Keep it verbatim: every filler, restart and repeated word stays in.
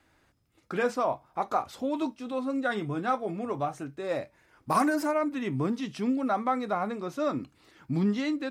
그래서 아까 소득주도 성장이 뭐냐고 물어봤을 때 많은 사람들이 뭔지 중구난방이다 하는 것은 문재인